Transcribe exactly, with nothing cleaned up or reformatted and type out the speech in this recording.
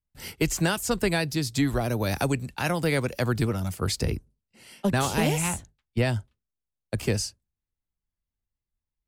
It's not something I'd just do right away. I would. I don't think I would ever do it on a first date. A now, kiss? I ha- yeah, a kiss.